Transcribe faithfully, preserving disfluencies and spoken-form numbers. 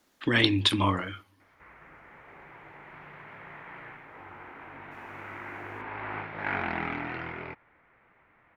Rain tomorrow.